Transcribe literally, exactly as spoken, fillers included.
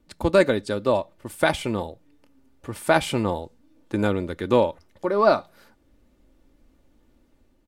答えから言っちゃうと professional professional ってなるんだけど、これは